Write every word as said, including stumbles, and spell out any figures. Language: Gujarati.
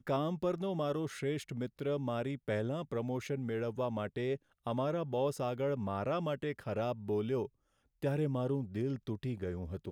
કામ પરનો મારો શ્રેષ્ઠ મિત્ર મારી પહેલાં પ્રમોશન મેળવવા માટે અમારા બોસ આગળ મારા માટે ખરાબ બોલ્યો ત્યારે મારું દિલ તૂટી ગયું હતું.